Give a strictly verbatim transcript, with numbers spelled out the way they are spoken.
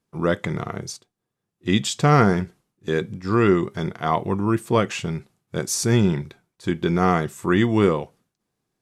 recognized. Each time it drew an outward reflection that seemed to deny free will.